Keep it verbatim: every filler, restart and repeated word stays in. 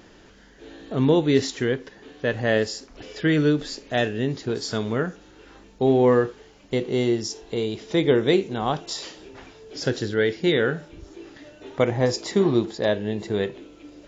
a Mobius strip that has three loops added into it somewhere, or it is a figure of eight knot, such as right here, but it has two loops added into it.